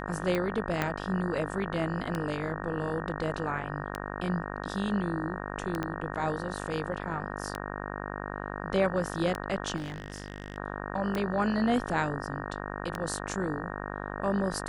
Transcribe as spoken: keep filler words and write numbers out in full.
As Larry the Bat, he knew every den and lair below the dead line, and he knew, too, the Wowzer's favorite haunts. There was yet a chance. Only one in a thousand. It was true. Almost